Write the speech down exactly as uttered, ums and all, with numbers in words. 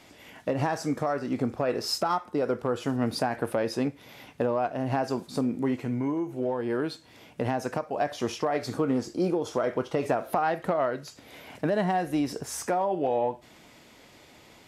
It has some cards that you can play to stop the other person from sacrificing. It, allow, it has a, some where you can move warriors. It has a couple extra strikes, including this Eagle Strike, which takes out five cards. And then it has these Skull Wall.